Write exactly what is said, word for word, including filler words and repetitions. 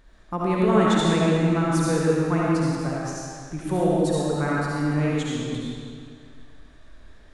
I'll be obliged to make a few months' further acquaintance first, before we talk about an engagement.